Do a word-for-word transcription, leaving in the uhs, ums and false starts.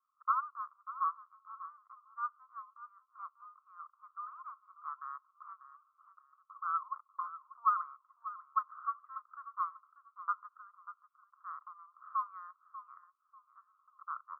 all about his past endeavors, and he's also going to get into his latest endeavor, where he seeks to grow and forage one hundred percent of the food he eats for an entire year. So just think about that.